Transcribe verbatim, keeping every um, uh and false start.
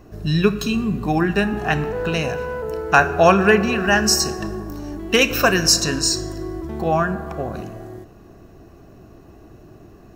looking golden and clear, are already rancid. Take for instance corn oil.